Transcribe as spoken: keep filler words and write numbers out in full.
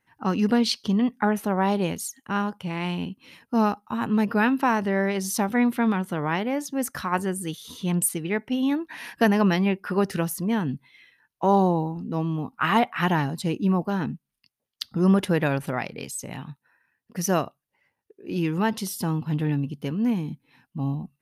어 유발시키는 arthritis. 오케이. 어 아 "My grandfather is suffering from arthritis which causes him severe pain." 그러니까 내가 만약에 그걸 들었으면 어 너무 알 알아요. 저희 이모가 rheumatoid arthritis예요. 그래서 이 류마티성 관절염이기 때문에 뭐